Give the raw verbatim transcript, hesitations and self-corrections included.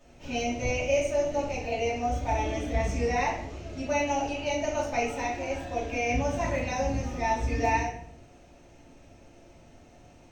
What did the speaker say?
Gente, eso es lo que queremos para nuestra ciudad. Y bueno, ir viendo los paisajes, porque hemos arreglado nuestra ciudad